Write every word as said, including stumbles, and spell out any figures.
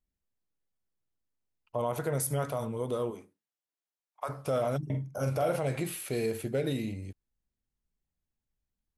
انا على فكره انا سمعت عن الموضوع ده قوي. حتى يعني أنا- انت عارف انا جه في في بالي